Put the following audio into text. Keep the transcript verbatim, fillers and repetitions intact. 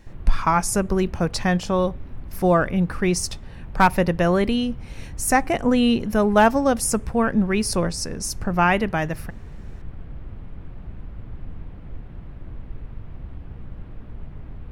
possibly potential for increased profitability. Secondly, the level of support and resources provided by the fr-